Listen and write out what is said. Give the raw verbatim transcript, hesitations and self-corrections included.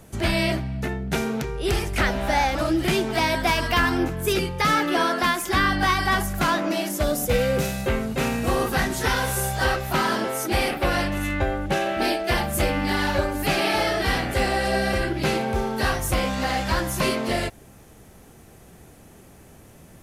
Ich kämpfe und reite den ganzen Tag, ja das Leben, das gefällt mir so sehr. Auf dem Schloss, da gefällt's mir gut, mit den Zinnen und vielen Türmchen, da sieht man ganz weit durch.